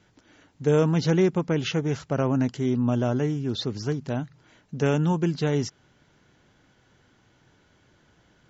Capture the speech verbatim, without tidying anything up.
د مجلې په پیل شوې خپرونه کې ملالۍ یوسفزۍ ته د نوبل جایزې